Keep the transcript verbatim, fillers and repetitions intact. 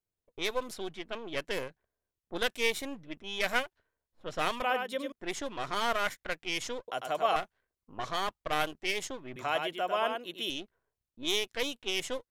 एवं सूचितं यत् पुलकेशिन् द्वितीयः स्वसाम्राज्यं त्रिषु महाराष्ट्रकेषु अथवा महाप्रान्तेषु विभाजितवान् इति एकैकेषु